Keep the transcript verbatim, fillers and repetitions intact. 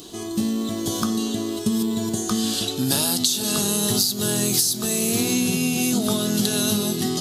Matches makes me